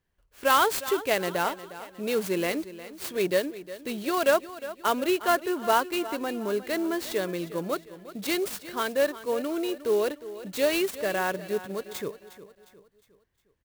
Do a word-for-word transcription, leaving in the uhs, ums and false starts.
France چھُ Canada, New Zealand, Sweden تہٕ یورپ، امریکہ تہٕ باقی تِمن مُلکن منٛز شٲمِل گوٚمُت جنس خانٛدر قونوٗنی طور جٲیِز قرار دِیُتمُت چھُ۔